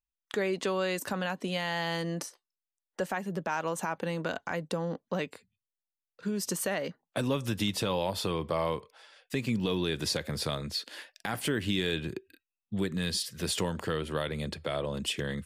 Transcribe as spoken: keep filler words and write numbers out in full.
Greyjoy's coming at the end. The fact that the battle is happening, but I don't like, who's to say? I love the detail also about thinking lowly of the Second Sons. After he had witnessed the Stormcrows riding into battle and cheering